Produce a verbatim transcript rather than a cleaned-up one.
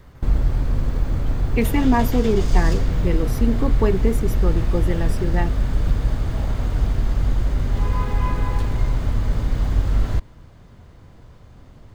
Es el más oriental de los cinco puentes históricos de la ciudad.